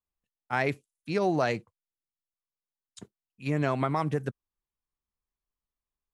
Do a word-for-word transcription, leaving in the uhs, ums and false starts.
I feel like, you know, my mom did the